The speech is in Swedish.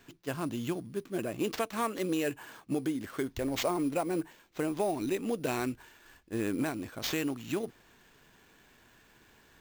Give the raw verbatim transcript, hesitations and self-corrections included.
Micke hade jobbigt med det där. Inte för att han är mer mobilsjuk än oss andra, men för en vanlig modern eh, människa så är det nog jobb.